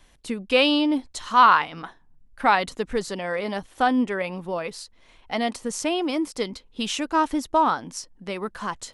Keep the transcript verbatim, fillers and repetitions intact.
"To gain time," cried the prisoner in a thundering voice, and at the same instant he shook off his bonds. They were cut.